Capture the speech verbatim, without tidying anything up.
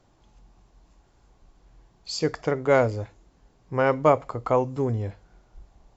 сектор газа моя бабка колдунья